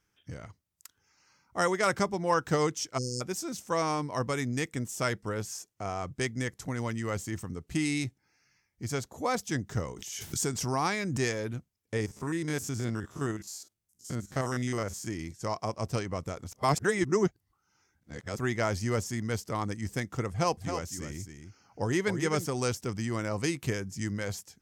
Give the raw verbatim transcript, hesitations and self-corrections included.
Yeah. All right, we got a couple more, Coach. Uh, this is from our buddy Nick in Cyprus, uh, Big Nick twenty-one U S C from the P. He says, question, Coach. Since Ryan did a three misses in recruits since covering U S C, so I'll, I'll tell you about that in a second. Got three guys U S C missed on that you think could have helped, helped U S C, U S C. Or even or give even, us a list of the U N L V kids you missed